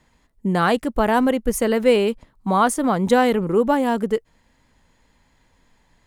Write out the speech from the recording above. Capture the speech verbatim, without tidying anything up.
நாய்க்கு பராமரிப்பு செலவே மாசம் அஞ்சாயிரம் ரூபாய் ஆகுது.